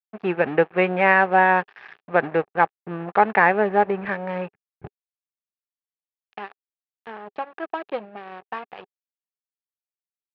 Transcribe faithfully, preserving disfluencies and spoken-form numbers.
Chị vẫn được về nhà và vẫn được gặp, ừm, con cái và gia đình hàng ngày. Dạ. À, trong cái quá trình mà ba tại